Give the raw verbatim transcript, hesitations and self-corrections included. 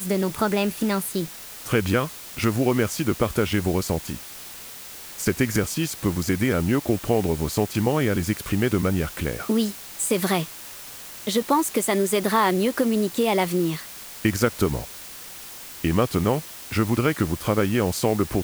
de nos problèmes financiers. Très bien, je vous remercie de partager vos ressentis. Cet exercice peut vous aider à mieux comprendre vos sentiments et à les exprimer de manière claire. Oui, c'est vrai. Je pense que ça nous aidera à mieux communiquer à l'avenir. Exactement. Et maintenant, je voudrais que vous travailliez ensemble pour